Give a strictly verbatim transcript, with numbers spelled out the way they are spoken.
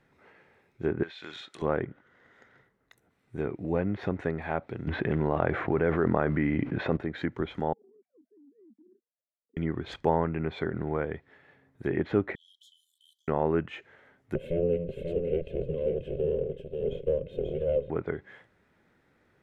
that this is like, that when something happens in life, whatever it might be, something super small, and you respond in a certain way, that it's okay to acknowledge the feelings, it's okay to acknowledge the, the responses we have, whether